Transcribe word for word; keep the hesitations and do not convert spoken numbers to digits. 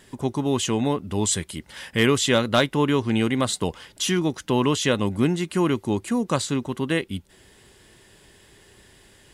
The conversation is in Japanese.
国防相も同席。ロシア大統領府によりますと、中国とロシアの軍事協力を強化することで一致